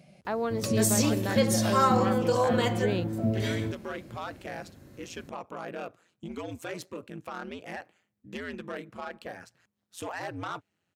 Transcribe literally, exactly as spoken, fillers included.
I want to see the if I can secrets all don't matter. During the Break podcast, it should pop right up. You can go on Facebook and find me at During the Break podcast. So add my